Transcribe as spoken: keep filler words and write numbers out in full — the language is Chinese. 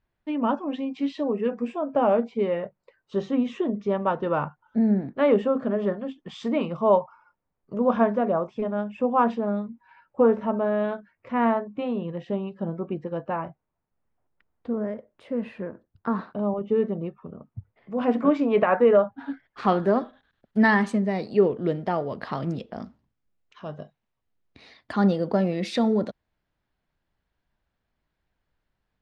那个马桶声音其实我觉得不算大，而且只是一瞬间吧，对吧？嗯，那有时候可能人的十点以后，如果还有人在聊天呢，说话声或者他们看电影的声音，可能都比这个大。对，确实啊。嗯，我觉得有点离谱呢。不过还是恭喜你答对了。好的，那现在又轮到我考你了，好的，考你一个关于生物的。